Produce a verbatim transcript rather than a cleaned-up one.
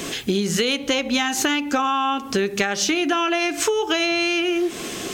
Ils étaient bien cinquante, cachés dans les fourrés.